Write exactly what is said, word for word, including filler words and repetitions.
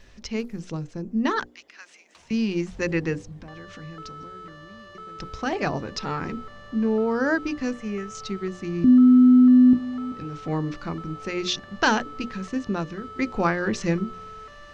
take his lesson, not because he sees that it is better for him to learn to read than to play all the time, nor because he is to receive in the form of compensation, but because his mother requires him